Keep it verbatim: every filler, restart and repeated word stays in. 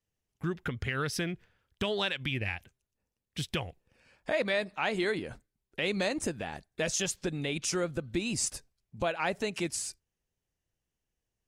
group comparison, don't let it be that. Just don't. Hey, man, I hear you. Amen to that. That's just the nature of the beast. But I think it's